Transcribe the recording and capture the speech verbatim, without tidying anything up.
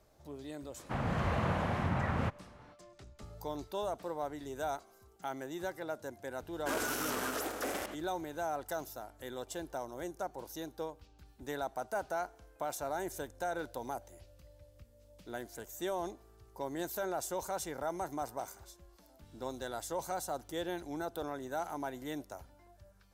pudriéndose. Con toda probabilidad, a medida que la temperatura va subiendo y la humedad alcanza el ochenta o noventa por ciento, de la patata pasará a infectar el tomate. La infección comienza en las hojas y ramas más bajas, donde las hojas adquieren una tonalidad amarillenta,